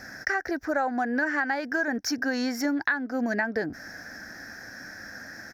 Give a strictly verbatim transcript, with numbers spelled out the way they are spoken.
खाख्रिफोराव मोननो हानाय गोरोन्थि गैयैजों आं गोमोनांदों।